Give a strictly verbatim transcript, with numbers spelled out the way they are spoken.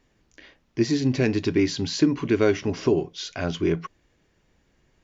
This is intended to be some simple devotional thoughts as we approach.